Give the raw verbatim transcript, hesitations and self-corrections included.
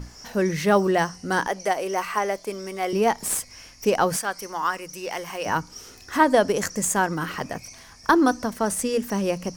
الجولة ما أدى إلى حالة من اليأس في أوساط معارضي الهيئة. هذا باختصار ما حدث، أما التفاصيل فهي كتالي.